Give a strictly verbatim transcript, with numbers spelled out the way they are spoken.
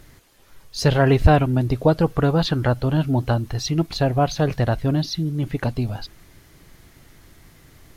Se realizaron veinticuatro pruebas en ratones mutantes sin observarse alteraciones significativas.